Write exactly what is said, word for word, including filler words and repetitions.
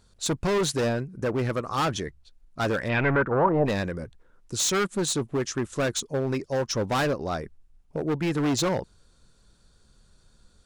Suppose, then, that we have an object, either animate or inanimate, the surface of which reflects only ultraviolet light. What will be the result?